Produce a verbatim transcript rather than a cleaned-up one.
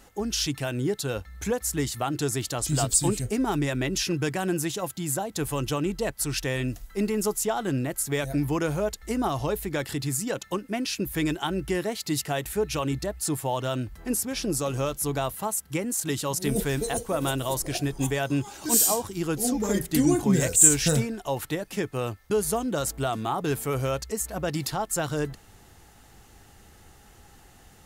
und schikanierte. Plötzlich wandte sich das Diese Blatt Psyche. und immer mehr Menschen begannen sich auf die Seite von Johnny Depp zu stellen. In den sozialen Netzwerken ja. wurde Heard immer häufiger kritisiert und Menschen fingen an, Gerechtigkeit für Johnny Depp zu fordern. Inzwischen soll Heard sogar fast gänzlich aus dem Film Aquaman rausgeschnitten werden und auch ihre oh zukünftigen Projekte stehen auf der Kippe. Besonders blamabel für Heard ist aber die Tatsache,